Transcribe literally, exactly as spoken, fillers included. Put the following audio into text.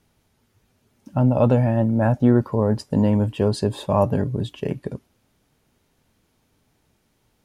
On the other hand, Matthew records the name of Joseph's father was Jacob.